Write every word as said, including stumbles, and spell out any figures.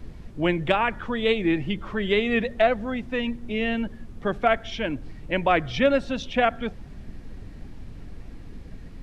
When God created, He created everything in perfection. And by Genesis chapter